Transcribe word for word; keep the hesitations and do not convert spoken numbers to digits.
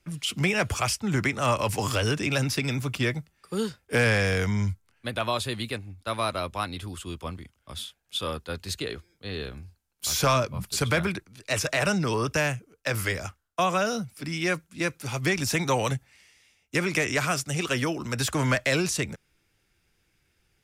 mener, at præsten løb ind og, og reddede en eller anden ting inden for kirken. Gud. Øhm, Men der var også i weekenden, der var der brand i et hus ude i Brøndby også. Så der, det sker jo. Øh, så ofte, så hvad vil, altså er der noget, der er værd at redde? Fordi jeg, jeg har virkelig tænkt over det. Jeg, vil, jeg har sådan en hel reol, men det skulle være med alle tingene.